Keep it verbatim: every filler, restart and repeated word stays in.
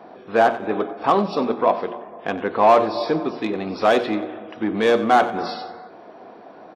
that they would pounce on the Prophet and regard his sympathy and anxiety to be mere madness.